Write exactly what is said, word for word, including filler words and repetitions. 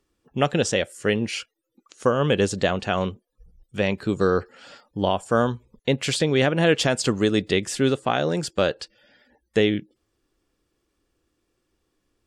I'm not going to say a fringe firm. It is a downtown Vancouver law firm. Interesting. We haven't had a chance to really dig through the filings, but they